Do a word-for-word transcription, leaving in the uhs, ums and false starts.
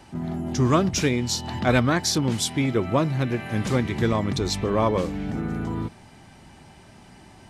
to run trains at a maximum speed of one hundred twenty kilometers per hour.